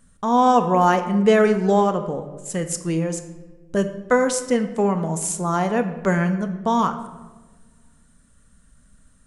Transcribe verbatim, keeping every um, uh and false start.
"All right, and very laudable," said Squeers, "but first and foremost, Slider, burn the bottle."